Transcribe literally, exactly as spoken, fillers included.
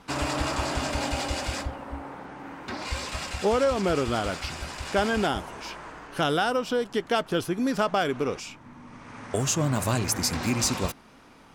Ωραίο μέρος να αράξουμε. Κανένα άγχος. Χαλάρωσε και κάποια στιγμή θα πάρει μπρος. Όσο αναβάλεις τη συντήρηση του